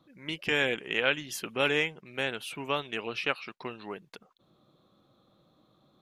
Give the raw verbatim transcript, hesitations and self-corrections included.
Michael et Alice Balin mènent souvent des recherches conjointes.